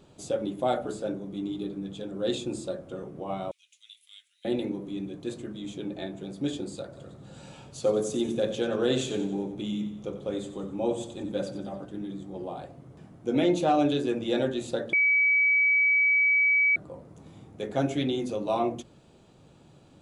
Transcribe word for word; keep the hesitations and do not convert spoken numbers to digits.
seventy-five percent will be needed in the generation sector, while the twenty-five remaining will be in the distribution and transmission sectors. So it seems that generation will be the place where most investment opportunities will lie. The main challenges in the energy sector. The country needs a long-term